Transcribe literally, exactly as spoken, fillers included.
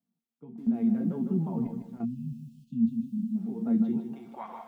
Công ty này đã đầu tư mạo hiểm sàn chỉ bộ tài chính kỳ quặc